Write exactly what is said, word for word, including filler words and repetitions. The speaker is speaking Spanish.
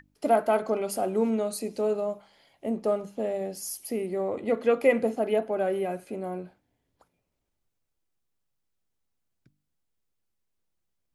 tratar con los alumnos y todo. Entonces, sí, yo, yo creo que empezaría por ahí al final.